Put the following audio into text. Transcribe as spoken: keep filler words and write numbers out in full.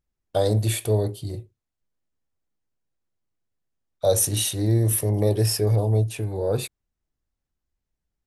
Ainda estou aqui. Assisti, o filme mereceu realmente o Oscar.